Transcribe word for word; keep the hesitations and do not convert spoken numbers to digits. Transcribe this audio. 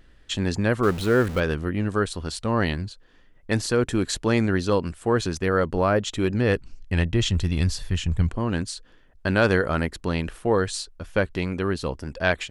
is never observed by the universal historians, and so to explain the resultant forces they are obliged to admit, in addition to the insufficient components, another unexplained force affecting the resultant action.